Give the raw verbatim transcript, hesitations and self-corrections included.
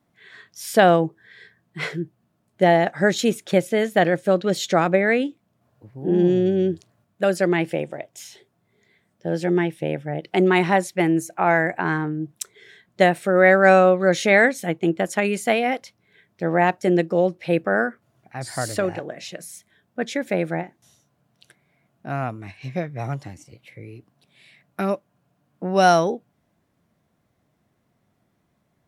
So the Hershey's Kisses that are filled with strawberry, mm, those are my favorites. Those are my favorite. And my husband's are um, the Ferrero Rochers. I think that's how you say it. They're wrapped in the gold paper. I've heard so of that. So delicious. What's your favorite? Uh, my favorite Valentine's Day treat. Oh, well,